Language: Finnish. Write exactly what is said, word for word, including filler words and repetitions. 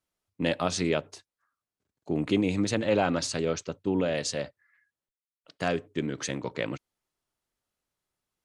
ne asiat kunkin ihmisen elämässä, joista tulee se täyttymyksen kokemus.